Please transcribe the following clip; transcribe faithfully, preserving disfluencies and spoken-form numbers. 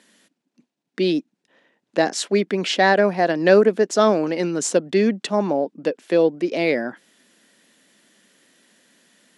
beat. That sweeping shadow had a note of its own in the subdued tumult that filled the air.